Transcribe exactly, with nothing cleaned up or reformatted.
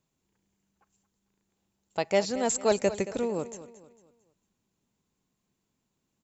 покажи насколько ты крут